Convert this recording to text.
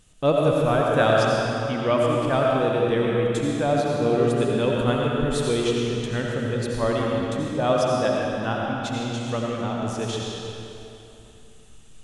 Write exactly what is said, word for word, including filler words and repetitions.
Of the five thousand, he roughly calculated there would be two thousand voters that no kind of persuasion could turn from his party and two thousand that could not be changed from the opposition.